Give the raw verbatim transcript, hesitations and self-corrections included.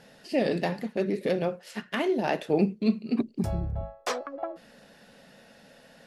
Schön, danke für die schöne Einleitung.